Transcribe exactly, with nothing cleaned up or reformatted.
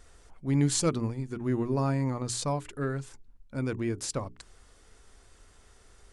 We knew suddenly that we were lying on a soft earth and that we had stopped.